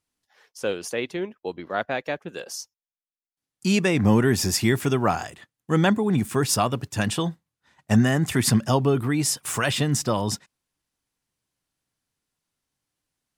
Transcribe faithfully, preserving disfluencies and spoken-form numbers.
So stay tuned. We'll be right back after this. eBay Motors is here for the ride. Remember when you first saw the potential? And then through some elbow grease, fresh installs,